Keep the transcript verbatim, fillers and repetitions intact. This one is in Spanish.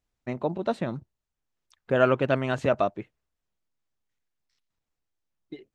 en computación, que era lo que también hacía papi. Y-